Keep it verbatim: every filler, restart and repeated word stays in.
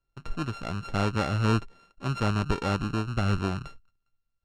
Todesanzeige erhält und seiner Beerdigung beiwohnt.